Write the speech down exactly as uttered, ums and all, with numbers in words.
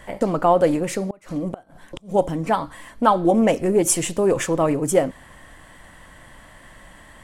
这么高的一个生活成本，通货膨胀，那我每个月其实都有收到邮件。